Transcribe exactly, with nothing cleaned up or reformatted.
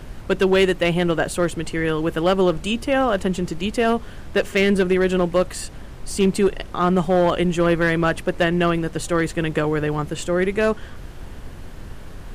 but the way that they handle that source material with a level of detail, attention to detail, that fans of the original books seem to, on the whole, enjoy very much, but then knowing that the story's going to go where they want the story to go.